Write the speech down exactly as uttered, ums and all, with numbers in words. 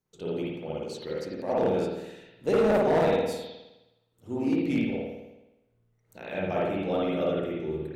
a weak point of the script. See, the problem is they have lions who eat people. And by people, I mean other people who